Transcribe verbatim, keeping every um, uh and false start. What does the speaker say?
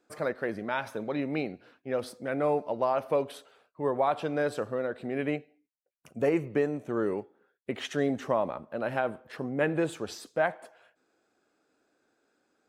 It's kind of crazy. Mastin, what do you mean? You know, I know a lot of folks who are watching this or who are in our community, they've been through extreme trauma, and I have tremendous respect